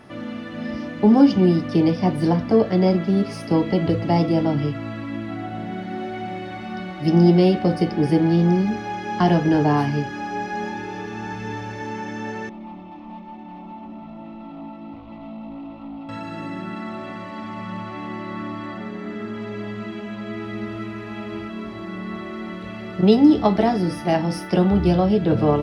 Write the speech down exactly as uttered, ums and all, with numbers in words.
Umožňují ti nechat zlatou energii vstoupit do tvé dělohy. Vnímej pocit uzemnění a rovnováhy. Nyní obrazu svého stromu dělohy dovol,